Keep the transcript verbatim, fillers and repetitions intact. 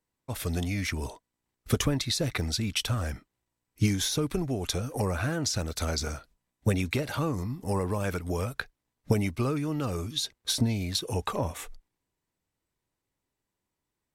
often than usual, for twenty seconds each time. Use soap and water or a hand sanitizer when you get home or arrive at work, when you blow your nose, sneeze or cough.